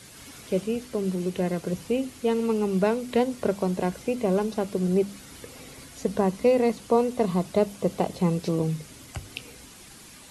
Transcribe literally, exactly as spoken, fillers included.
Jadi pembuluh darah bersih yang mengembang dan berkontraksi dalam satu menit sebagai respon terhadap detak jantung.